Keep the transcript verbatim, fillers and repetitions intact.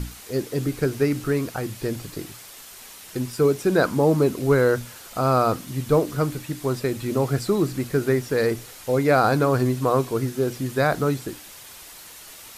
and, and because they bring identity. And so it's in that moment where uh, you don't come to people and say, do you know Jesus? Because they say, oh yeah, I know him, he's my uncle, he's this, he's that. No, you say,